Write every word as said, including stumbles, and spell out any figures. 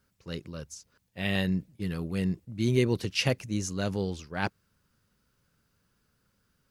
platelets. And, you know, when being able to check these levels rapidly